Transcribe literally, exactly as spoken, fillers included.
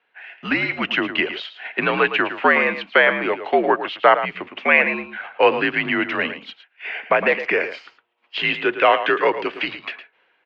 Leave with your gifts, and don't let your friends, family, or coworkers stop you from planning or living your dreams. My next guest, she's the doctor of the feet.